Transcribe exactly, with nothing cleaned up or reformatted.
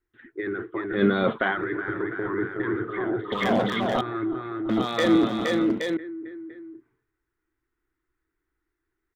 in a in a fabric form. Um, um, and and and.